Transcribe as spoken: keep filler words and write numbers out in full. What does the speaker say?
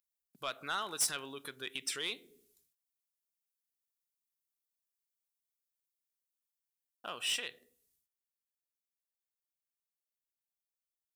But now let's have a look at the E three. Oh shit.